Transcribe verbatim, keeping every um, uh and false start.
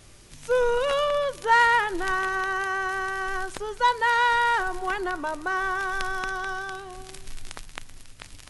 Susana, Susana, mwana mama.